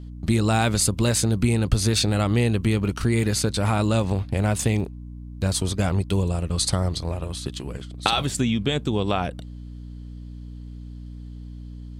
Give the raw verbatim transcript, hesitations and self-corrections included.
be alive. It's a blessing to be in the position that I'm in, to be able to create at such a high level. And I think that's what's got me through a lot of those times, a lot of those situations. So. Obviously, you've been through a lot.